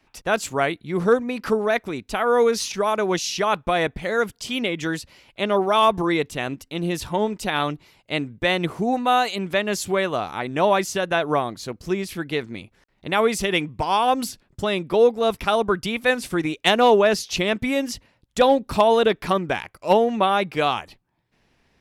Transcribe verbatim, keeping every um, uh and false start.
That's right, you heard me correctly. Thairo Estrada was shot by a pair of teenagers in a robbery attempt in his hometown in Benhuma in Venezuela. I know I said that wrong, so please forgive me. And now he's hitting bombs, playing Gold Glove caliber defense for the N O S champions? Don't call it a comeback. Oh my God.